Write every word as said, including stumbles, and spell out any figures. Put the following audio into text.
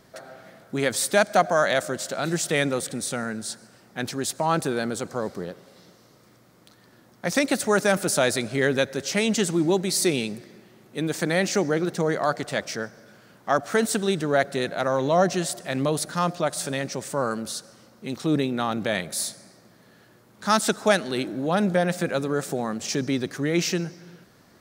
We have stepped up our efforts to understand those concerns and to respond to them as appropriate. I think it's worth emphasizing here that the changes we will be seeing in the financial regulatory architecture are principally directed at our largest and most complex financial firms, including non-banks. Consequently, one benefit of the reforms should be the creation